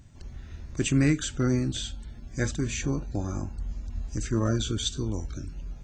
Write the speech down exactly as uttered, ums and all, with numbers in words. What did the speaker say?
but you may experience after a short while, if your eyes are still open,